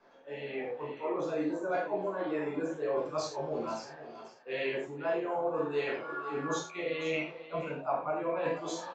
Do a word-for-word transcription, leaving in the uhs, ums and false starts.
eh, por todos los ediles de la comuna y ediles de otras comunas. Eh, fue un año donde tuvimos que enfrentar varios retos